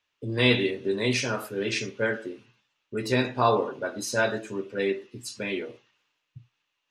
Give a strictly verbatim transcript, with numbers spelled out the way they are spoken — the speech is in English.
In May, the National Federation Party retained power but decided to replace its mayor.